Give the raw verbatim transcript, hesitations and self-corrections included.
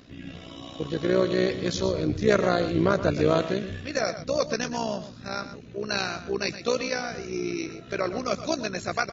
porque creo que eso entierra y mata el debate. Mira, todos tenemos uh, una, una historia, y, pero algunos esconden esa parte.